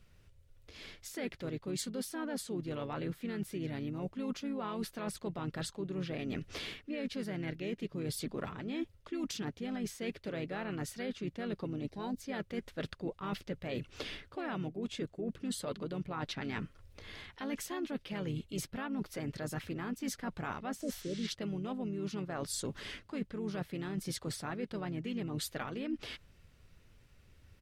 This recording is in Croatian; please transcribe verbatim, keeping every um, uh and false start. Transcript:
Sektori koji su do sada sudjelovali u financiranjima uključuju Australsko bankarsko udruženje, Vijeće za energetiku i osiguranje, ključna tijela iz sektora igara na sreću i telekomunikacija te tvrtku Afterpay, koja omogućuje kupnju s odgodom plaćanja. Alexandra Kelly iz Pravnog centra za financijska prava sa sjedištem u Novom Južnom Velsu, koji pruža financijsko savjetovanje diljem Australije,